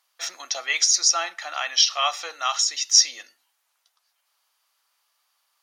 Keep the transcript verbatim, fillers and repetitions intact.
Unterwegs zu sein kann eine Strafe nach sich ziehen.